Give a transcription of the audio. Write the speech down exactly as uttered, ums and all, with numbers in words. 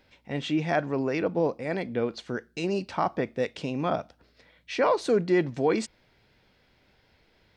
and she had relatable anecdotes for any topic that came up. She also did voice